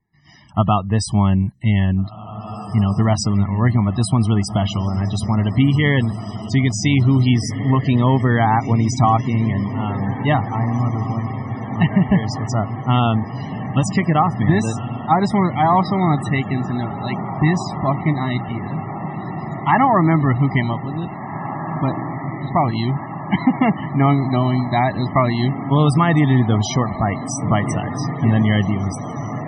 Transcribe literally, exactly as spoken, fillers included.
about this one and, you know, the rest of them that we're working on, but this one's really special, and I just wanted to be here, and so you can see who he's looking over at when he's talking, and um, yeah, I am Loverboy. Here's what's up. Um, let's kick it off, man. This, I just want. I also want to take into note, like, this fucking idea. I don't remember who came up with it, but it's probably you. knowing knowing that, it was probably you. Well, it was my idea to do those short bites, bite size, and then your idea was